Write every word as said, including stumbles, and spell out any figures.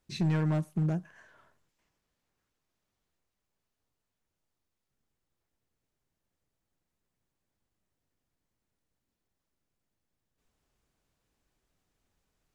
düşünüyorum aslında.